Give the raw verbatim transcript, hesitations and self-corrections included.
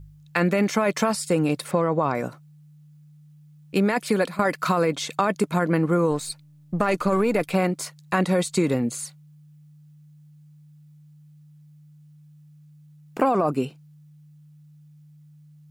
and then try trusting it for a while. Immaculate Heart College Art Department Rules by Corrida Kent and her students. Prologi.